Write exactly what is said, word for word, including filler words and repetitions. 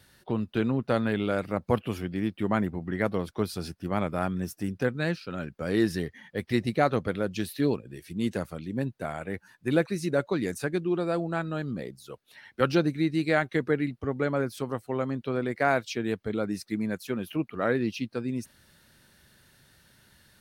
contenuta nel rapporto sui diritti umani pubblicato la scorsa settimana da Amnesty International, il paese è criticato per la gestione, definita fallimentare, della crisi d'accoglienza che dura da un anno e mezzo. Pioggia di critiche anche per il problema del sovraffollamento delle carceri e per la discriminazione strutturale dei cittadini.